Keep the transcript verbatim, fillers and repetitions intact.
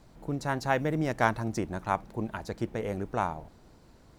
คุณชาญชัยไม่ได้มีอาการทางจิตนะครับคุณอาจจะคิดไปเองหรือเปล่า